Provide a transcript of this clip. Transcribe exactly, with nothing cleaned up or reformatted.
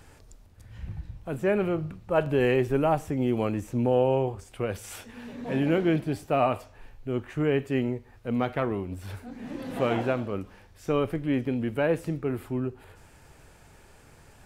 At the end of a bad day, the last thing you want is more stress. And you're not going to start you know, creating uh, macaroons, for example. So effectively, it's going to be very simple, full.